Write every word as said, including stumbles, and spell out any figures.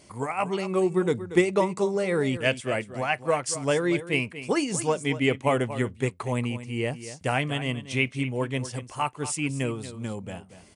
groveling over to Big Uncle Larry. That's right, BlackRock's Larry Fink. Please let me be a part of your Bitcoin E T Fs. Diamond and J P Morgan's hypocrisy knows no bounds.